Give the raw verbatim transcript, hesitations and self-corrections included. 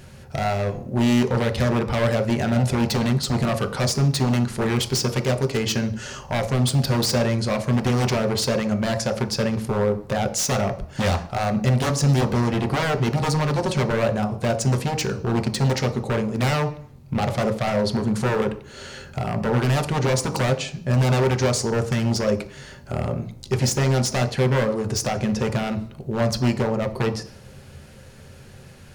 Uh, we over at Calibrated Power have the M M three tuning, so we can offer custom tuning for your specific application, offer them some tow settings, offer them a daily driver setting, a max effort setting for that setup, yeah. um, and gives him the ability to grow. Maybe he doesn't want to go the turbo right now. That's in the future, where we can tune the truck accordingly now, modify the files moving forward. Uh, but we're going to have to address the clutch, and then I would address little things like um, if he's staying on stock turbo, I leave the stock intake on. Once we go and upgrade